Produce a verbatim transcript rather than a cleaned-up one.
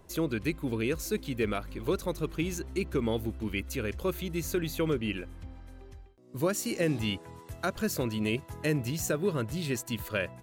de découvrir ce qui démarque votre entreprise et comment vous pouvez tirer profit des solutions mobiles. Voici Andy. Après son dîner, Andy savoure un digestif frais.